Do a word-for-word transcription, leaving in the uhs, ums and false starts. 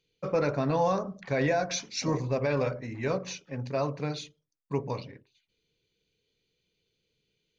Per a canoa, caiacs, surf de vela i iots, entre altres propòsits.